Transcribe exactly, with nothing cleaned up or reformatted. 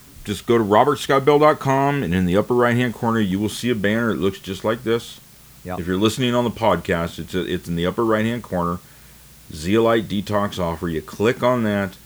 just go to robert scott bell dot com, and in the upper right-hand corner, you will see a banner. It looks just like this. Yep. If you're listening on the podcast, it's a, it's in the upper right-hand corner. Zeolite Detox Offer. You click on that.